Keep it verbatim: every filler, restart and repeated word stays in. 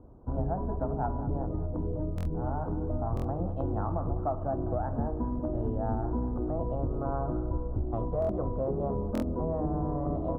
Nghe hết sức cẩn thận nha. Đó. Còn mấy em nhỏ mà muốn coi kênh của anh á thì uh, mấy em uh, hạn chế dùng keo nha. Mấy uh, em